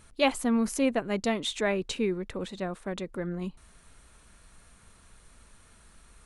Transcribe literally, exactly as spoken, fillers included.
Yes, and we'll see that they don't stray too, retorted Elfreda grimly.